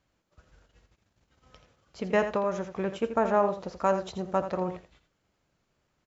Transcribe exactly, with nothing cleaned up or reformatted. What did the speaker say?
тебя тоже включи пожалуйста сказочный патруль